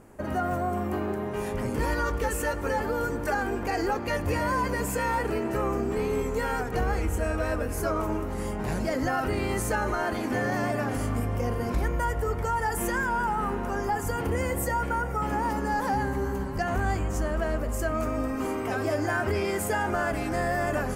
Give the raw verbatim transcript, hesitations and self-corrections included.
Hay de los que se preguntan qué es lo que tiene ese rincón, niña, cae y se bebe el sol. Y es la brisa marinera y que revienta tu corazón con la sonrisa más morena. Cae y se bebe el sol, cae en la brisa marinera.